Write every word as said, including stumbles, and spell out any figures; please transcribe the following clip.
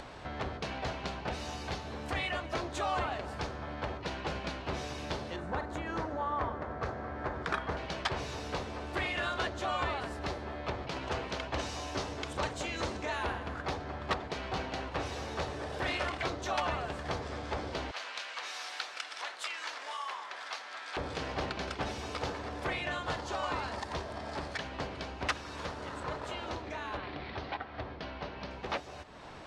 Freedom from choice is what you want. Freedom of choice is what you got. Freedom from choice, what you want. Freedom of choice is what you got.